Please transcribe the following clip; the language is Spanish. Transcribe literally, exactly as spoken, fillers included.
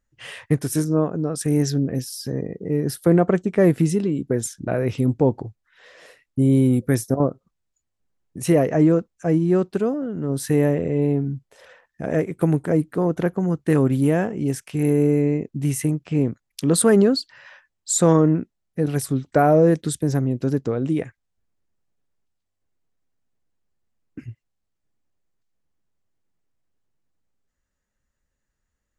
Entonces, no, no sé, es un- es, eh, es- fue una práctica difícil y pues la dejé un poco. Y pues no, sí, hay, hay, o- hay otro, no sé, em, hay como que hay co- otra como teoría y es que dicen que los sueños son el resultado de tus pensamientos de todo el día.